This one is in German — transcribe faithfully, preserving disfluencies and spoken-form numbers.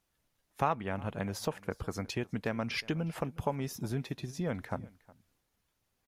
Fabian hat eine Software präsentiert, mit der man Stimmen von Promis synthetisieren kann.